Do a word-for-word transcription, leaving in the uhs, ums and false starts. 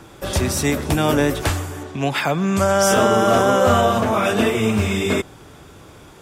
To seek knowledge, Muhammad sallallahu alayhi